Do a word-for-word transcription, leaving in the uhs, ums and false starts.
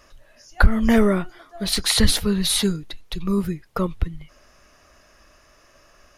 Carnera unsuccessfully sued the movie company.